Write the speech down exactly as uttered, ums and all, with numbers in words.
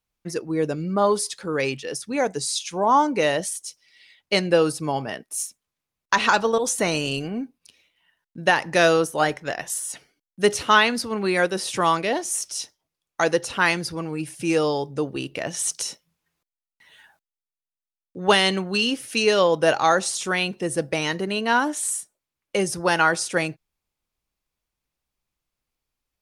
that we are the most courageous. We are the strongest in those moments. I have a little saying that goes like this. The times when we are the strongest are the times when we feel the weakest. When we feel that our strength is abandoning us is when our strength